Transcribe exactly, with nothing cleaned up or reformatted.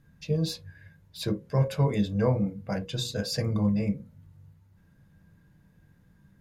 Hence, Subroto is known by just a single name.